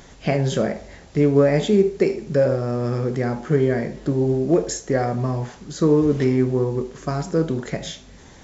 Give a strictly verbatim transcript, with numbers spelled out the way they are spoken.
hands right, they will actually take the their prey right towards their mouth so they will faster to catch